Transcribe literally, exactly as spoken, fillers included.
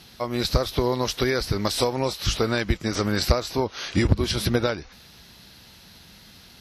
Ministarstvo je ono što jeste, masovnost, što je najbitnije za ministarstvo i u budućnosti medalje.